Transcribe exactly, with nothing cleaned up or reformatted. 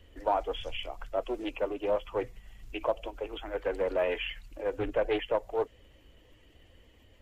változtassak. Tehát tudni kell ugye azt, hogy mi kaptunk egy huszonöt ezer lejes büntetést, akkor